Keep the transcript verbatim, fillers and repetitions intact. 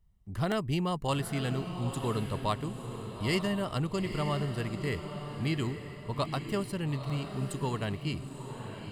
ఘన బీమా పాలసీలను ఉంచుకోడంతో పాటు, ఏదైనా అనుకోని ప్రమాదం జరిగితే మీరు ఒక అత్యవసర నిధిని ఉంచుకోవడానికి.